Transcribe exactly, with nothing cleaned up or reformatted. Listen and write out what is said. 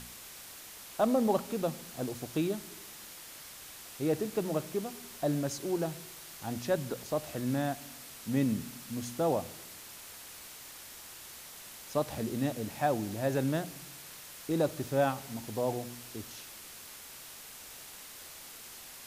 أما المركبة الأفقية هي تلك المركبة المسؤولة عن شد سطح الماء من مستوى سطح الإناء الحاوي لهذا الماء إلى ارتفاع مقداره H.